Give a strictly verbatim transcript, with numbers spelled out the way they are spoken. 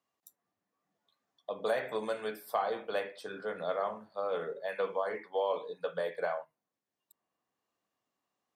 A black woman with five black children around her and a white wall in the background.